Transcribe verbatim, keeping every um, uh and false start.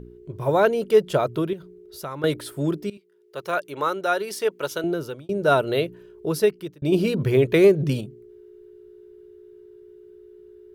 भवानी के चातुर्य, सामयिक स्फूर्ति, तथा ईमानदारी से प्रसन्न ज़मींदार ने, उसे कितनी ही भेंटें दीं